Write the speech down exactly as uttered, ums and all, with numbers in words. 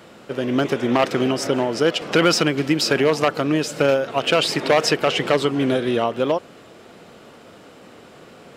Evenimente din martie o mie nouă sute nouăzeci, trebuie să ne gândim serios dacă nu este aceeași situație ca și cazul mineriadelor.